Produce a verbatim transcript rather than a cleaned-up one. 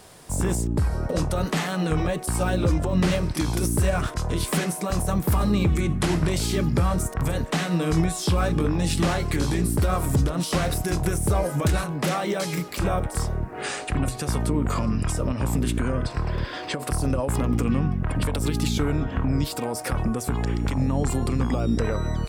Sis und dann Animate Style, wo nehmt ihr das her? Ich find's langsam funny, wie du dich hier burnst. Wenn Enemies schreiben, ich like den Stuff, dann schreibst du das auch, weil hat da ja geklappt. Ich bin auf die Tastatur gekommen, das hat man hoffentlich gehört. Ich hoffe, das ist in der Aufnahme drin. Ich werde das richtig schön nicht rauscutten, das wird genau so drin bleiben, Digga.